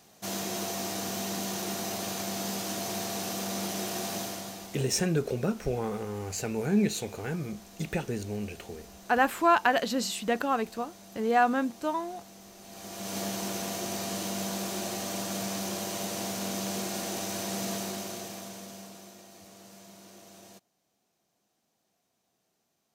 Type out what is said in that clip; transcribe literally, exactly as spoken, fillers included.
Et les scènes de combat pour un, un Sammo Hung sont quand même hyper décevantes, j'ai trouvé. À la fois, à la, je suis d'accord avec toi, et en même temps...